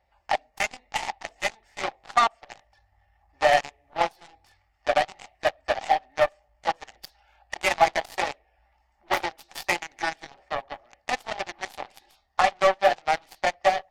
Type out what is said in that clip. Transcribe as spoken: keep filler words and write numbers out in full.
I didn't, I didn't feel confident that it wasn't, that I, that, that I had enough evidence. Again, like I said, whether it's the state of New Jersey or the federal government, it's limited resources. I know that and I respect that.